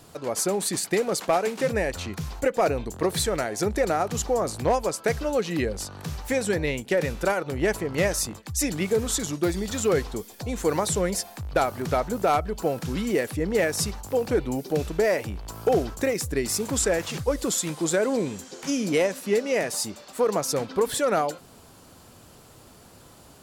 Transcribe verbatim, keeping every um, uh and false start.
Graduação Sistemas para a Internet, preparando profissionais antenados com as novas tecnologias. Fez o Enem e quer entrar no I F M S? Se liga no Sisu dois mil e dezoito. Informações w w w ponto i f m s ponto e d u ponto b r ou três três cinco sete, oito cinco zero um. I F M S, formação profissional